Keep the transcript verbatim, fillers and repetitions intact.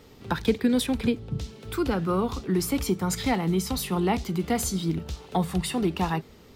par quelques notions clés. Tout d'abord, le sexe est inscrit à la naissance sur l'acte d'état civil, en fonction des caractères.